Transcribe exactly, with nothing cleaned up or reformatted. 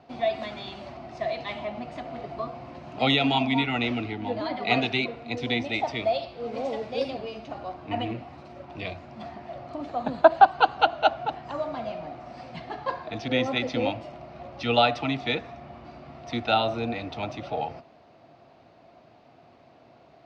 Write my name. So if I have mixed up with the book. Oh yeah, Mom, we need our name on here, Mom. No, and the date, and today's date too. Date, date, we're in trouble. Mm-hmm. I mean, yeah. I want my name on it. And today's date too, Mom. July twenty-fifth, two thousand twenty-four.